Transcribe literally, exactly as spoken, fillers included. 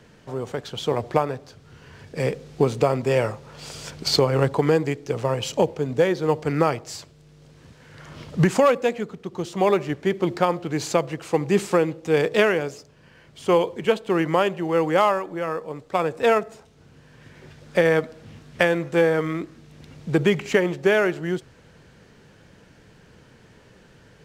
of extrasolar planet uh, was done there. So I recommend it. There are various open days and open nights. Before I take you to cosmology, people come to this subject from different uh, areas. So just to remind you where we are, we are on planet Earth. Uh, and um, the big change there is we use